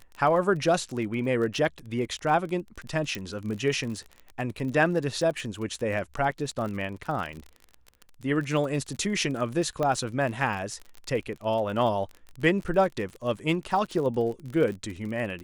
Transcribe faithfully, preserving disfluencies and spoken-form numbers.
However justly we may reject the extravagant pretensions of magicians and condemn the deceptions which they have practiced on mankind, the original institution of this class of men has, take it all in all, been productive of incalculable good to humanity.